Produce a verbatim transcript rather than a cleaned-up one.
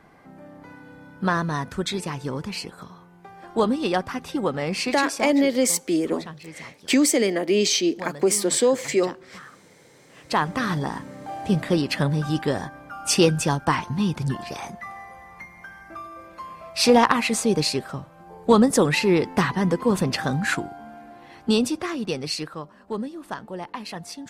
妈妈涂指甲油的时候，我们也要她替我们十指小指头涂上指甲油。Chiuse le narici a questo soffio。长大了，便可以成为一个千娇百媚的女人。十来二十岁的时候，我们总是打扮得过分成熟；年纪大一点的时候，我们又反过来爱上青春。